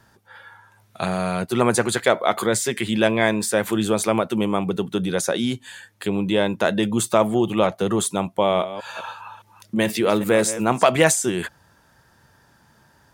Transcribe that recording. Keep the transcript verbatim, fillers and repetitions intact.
Uh, itulah macam aku cakap, aku rasa kehilangan Saiful Rizwan Selamat tu memang betul-betul dirasai. Kemudian tak ada Gustavo tu lah, terus nampak Matthew Alves nampak biasa.